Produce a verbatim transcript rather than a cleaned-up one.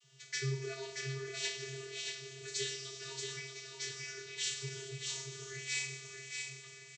Within the